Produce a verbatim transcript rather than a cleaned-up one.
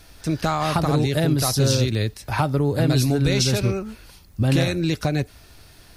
نتاع تعليق نتاع تسجيلات حضروا امس المباشر كان لقناه